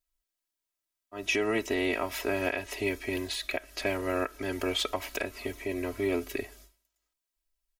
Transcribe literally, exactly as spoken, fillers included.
The majority of the Ethiopians were members of the Ethiopian nobility.